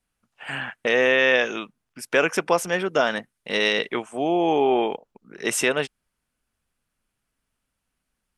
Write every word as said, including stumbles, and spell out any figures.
É, espero que você possa me ajudar, né? É, eu vou. Esse ano